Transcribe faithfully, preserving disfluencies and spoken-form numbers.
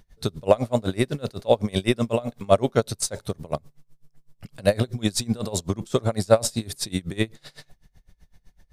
het belang van de leden, uit het algemeen ledenbelang, maar ook uit het sectorbelang. En eigenlijk moet je zien dat als beroepsorganisatie heeft C I B